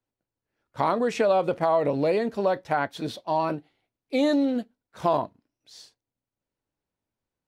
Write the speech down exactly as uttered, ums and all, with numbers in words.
Congress shall have the power to lay and collect taxes on incomes.